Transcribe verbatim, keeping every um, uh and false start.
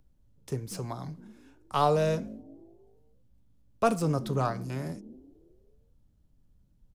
tym, co mam, ale bardzo naturalnie